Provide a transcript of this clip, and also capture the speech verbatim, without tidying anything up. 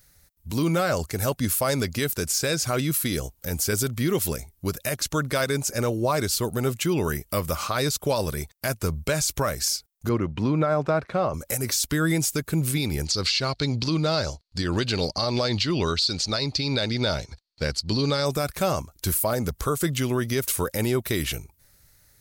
Blue Nile can help you find the gift that says how you feel and says it beautifully, with expert guidance and a wide assortment of jewelry of the highest quality at the best price. Go to Blue Nile dot com and experience the convenience of shopping Blue Nile, the original online jeweler since nineteen ninety-nine. That's Blue Nile dot com to find the perfect jewelry gift for any occasion.